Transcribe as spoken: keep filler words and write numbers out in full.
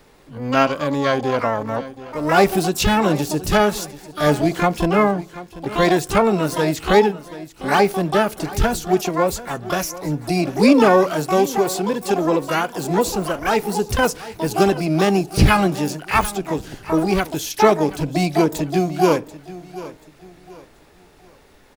Not any idea at all, no. But life is a challenge, it's a test. As we come to know, the Creator is telling us that He's created life and death to test which of us are best indeed. We know, as those who are submitted to the will of God, as Muslims, that life is a test. There's going to be many challenges and obstacles, but we have to struggle to be good, to do good.